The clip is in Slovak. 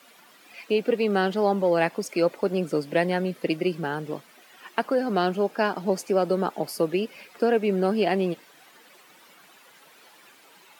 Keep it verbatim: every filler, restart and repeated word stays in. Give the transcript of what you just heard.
Jej prvým manželom bol rakúsky obchodník so zbraňami Friedrich Mandl. Ako jeho manželka hostila doma osoby, ktoré by mnohí ani ne...